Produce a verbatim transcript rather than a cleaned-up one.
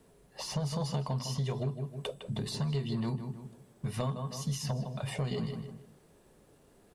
cinq cent cinquante-six route de Saint-Gavino, vingt, six cents à Furiani